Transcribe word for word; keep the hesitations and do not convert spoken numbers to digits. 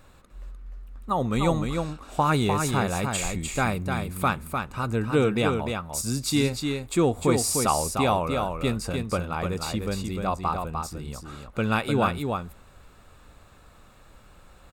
那我们用我们用花椰菜来取代米饭，它的热量哦，直接就会少掉了，变成本来的七分之一到八分之一哦。本来一碗一碗。